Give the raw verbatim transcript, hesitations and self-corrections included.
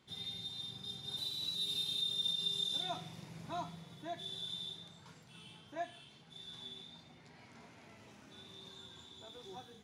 Set.